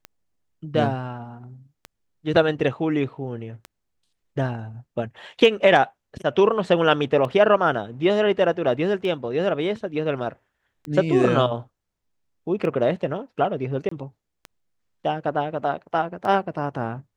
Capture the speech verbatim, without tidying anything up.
Da. Yo estaba entre julio y junio. Da. Bueno. ¿Quién era Saturno según la mitología romana? Dios de la literatura, dios del tiempo, dios de la belleza, dios del mar. Ni idea. Saturno. Uy, creo que era este, ¿no? Claro, dios del tiempo. Taca, taca, taca, taca, taca, taca.